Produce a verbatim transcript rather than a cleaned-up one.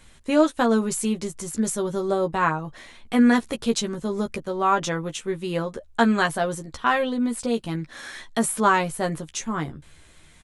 The old fellow received his dismissal with a low bow, and left the kitchen with a look at the lodger which revealed, unless I was entirely mistaken, a sly sense of triumph.